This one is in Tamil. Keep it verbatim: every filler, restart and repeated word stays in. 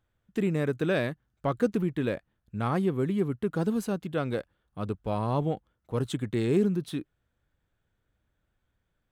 ராத்திரி நேரத்துல பக்கத்து வீட்டுல நாய வெளிய விட்டு கதவ சாத்திட்டாங்க, அது பாவம் குரைச்சுக்கிட்டே இருந்துச்சு.